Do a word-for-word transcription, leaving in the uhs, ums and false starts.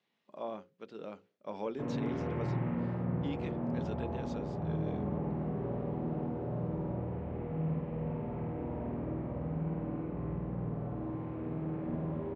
og, hvad det hedder, at holde en tale, så det var sådan ikke, altså den der så... Øh,